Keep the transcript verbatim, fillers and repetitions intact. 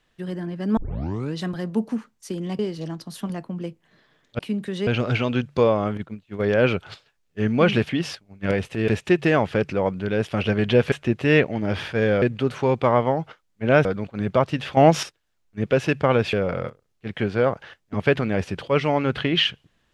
durée d'un événement. Euh, J'aimerais beaucoup. C'est une lacune, j'ai l'intention de la combler. Qu'une que j'ai. J'en j'en doute pas, hein, vu comme tu voyages. Et moi, je Mm. l'ai Suisse. On est resté cet été, en fait, l'Europe de l'Est. Enfin, je l'avais déjà fait cet été. On a fait euh, d'autres fois auparavant. Mais là, euh, donc, on est parti de France. On est passé par la Suisse euh, quelques heures. Et en fait, on est resté trois jours en Autriche.